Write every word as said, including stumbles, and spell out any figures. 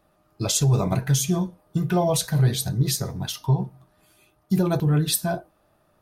La seua demarcació inclou els carrers de Misser Mascó i del Naturalista